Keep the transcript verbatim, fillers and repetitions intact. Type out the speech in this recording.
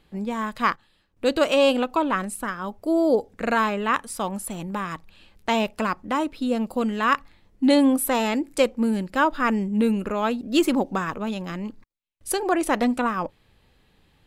สัญญาค่ะโดยตัวเองแล้วก็หลานสาวกู้รายละ สองแสน บาทแต่กลับได้เพียงคนละ หนึ่งแสนเจ็ดหมื่นเก้าพันหนึ่งร้อยยี่สิบหก บาทว่าอย่างนั้นซึ่งบริษัทดังกล่าว